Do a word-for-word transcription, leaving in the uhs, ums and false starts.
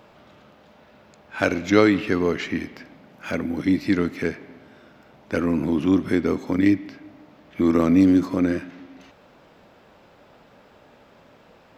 هر جایی که باشید، هر محیطی رو که در اون حضور پیدا کنید نورانی میکنه